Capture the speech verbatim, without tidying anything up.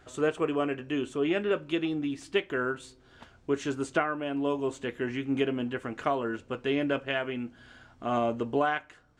So that's what he wanted to do. So he ended up getting the stickers, which is the Starman logo stickers. You can get them in different colors, but they end up having uh, the black